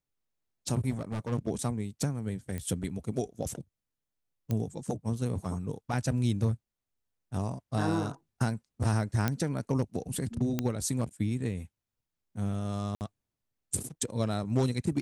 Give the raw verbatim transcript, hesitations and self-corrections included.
Sau khi bạn vào câu lạc bộ xong thì chắc là mình phải chuẩn bị một cái bộ võ phục. Một bộ võ phục nó rơi vào khoảng độ ba trăm nghìn thôi. Đó, và À, hàng và hàng tháng chắc là câu lạc bộ cũng sẽ thu gọi là sinh hoạt phí để uh, gọi là mua những cái thiết bị